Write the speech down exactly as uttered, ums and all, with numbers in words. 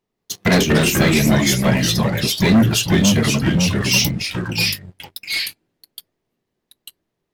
Els presos feien els nois del castell, es conserven uns certs.